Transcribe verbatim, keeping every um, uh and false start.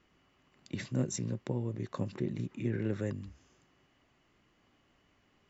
if not Singapore will be completely irrelevant